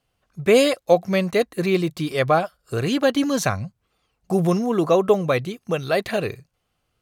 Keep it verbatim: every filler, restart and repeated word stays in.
बे augmented reality एपआ ओरैबादि मोजां! गुबुन मुलुगाव दं बायदि मोनलायथारो।